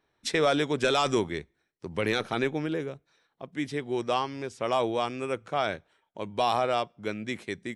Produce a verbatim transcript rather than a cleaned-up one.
पीछे वाले को जला दोगे तो बढ़िया खाने को मिलेगा। अब पीछे गोदाम में सड़ा हुआ अन्न रखा है और बाहर आप गंदी खेती